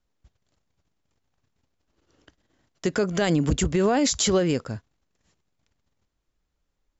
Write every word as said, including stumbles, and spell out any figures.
ты когда-нибудь убиваешь человека